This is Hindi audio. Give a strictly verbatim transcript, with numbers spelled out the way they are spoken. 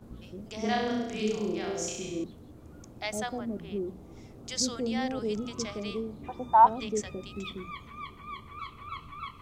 गहरा मतभेद हो गया उसी दिन। ऐसा मतभेद जो सोनिया रोहित के चेहरे साफ देख सकती थी।